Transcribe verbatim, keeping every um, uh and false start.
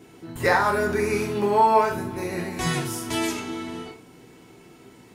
Gotta be more than this.